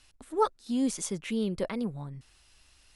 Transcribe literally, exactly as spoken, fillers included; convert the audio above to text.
Of what use is a dream to anyone?